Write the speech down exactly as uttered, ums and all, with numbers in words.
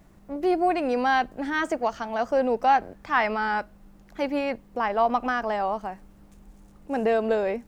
พี่พูดอย่างนี้มาห้าสิบกว่าครั้งแล้วคือหนูก็ถ่ายมาให้พี่หลายรอบมากๆแล้วอะค่ะเหมือนเดิมเลย